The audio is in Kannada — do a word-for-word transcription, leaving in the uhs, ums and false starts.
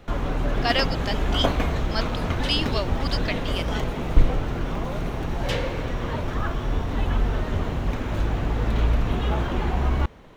ಕರಗು ತಂತಿ ಮತ್ತು ಉರಿಯುವ ಊದುಕಡ್ಡಿಯನ್ನು